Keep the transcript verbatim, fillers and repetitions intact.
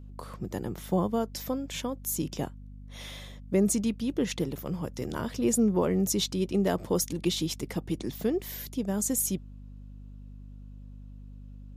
mit einem Vorwort von Schott Ziegler. Wenn Sie die Bibelstelle von heute nachlesen wollen, sie steht in der Apostelgeschichte Kapitel fünf, die Verse sieben.